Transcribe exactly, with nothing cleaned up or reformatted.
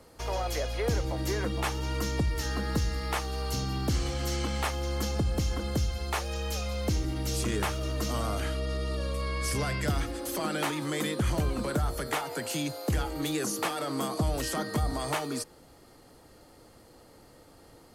Columbia, beautiful, beautiful. Yeah, uh, it's like I finally made it home, but I forgot the key. Got me a spot on my own, shocked by my homies.